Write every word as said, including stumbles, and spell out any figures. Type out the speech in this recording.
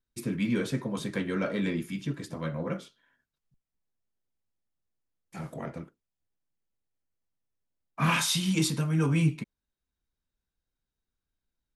¿Viste el vídeo ese, cómo se cayó la- el edificio que estaba en obras? Tal cual, tal. Ah, sí, ese también lo vi.